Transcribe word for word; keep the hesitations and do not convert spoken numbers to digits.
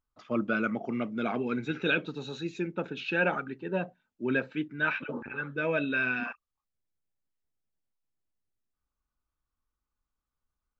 اطفال بقى لما كنا بنلعبه، نزلت لعبت تصاصيص انت في الشارع قبل كده ولفيت نحل والكلام ده ولا؟